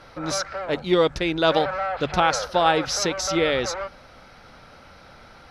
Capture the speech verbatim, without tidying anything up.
at European level the past five, six years.